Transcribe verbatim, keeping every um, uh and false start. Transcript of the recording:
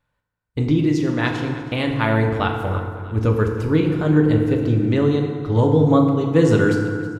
Indeed is your matching and hiring platform with over three hundred fifty million global monthly visitors